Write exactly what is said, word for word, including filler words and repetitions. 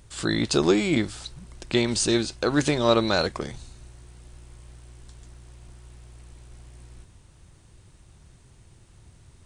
Free to leave. The game saves everything automatically.